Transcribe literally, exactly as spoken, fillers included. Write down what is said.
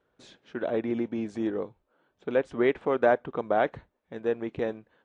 should ideally be zero. So let's wait for that to come back, and then we can